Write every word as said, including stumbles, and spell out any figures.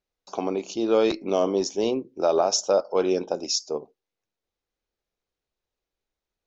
Komunikiloj nomis lin "la lasta orientalisto".